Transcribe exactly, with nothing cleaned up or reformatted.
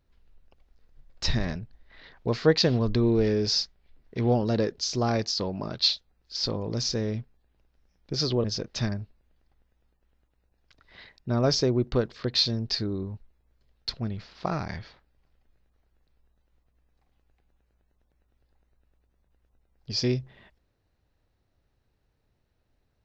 ten. What friction will do is it won't let it slide so much. So let's say this is what is at ten. Now let's say we put friction to twenty-five. You see?